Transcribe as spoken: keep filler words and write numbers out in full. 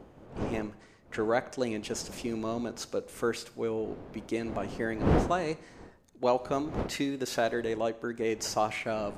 him directly in just a few moments, but first we'll begin by hearing him play. Welcome to the Saturday Light Brigade, Sasha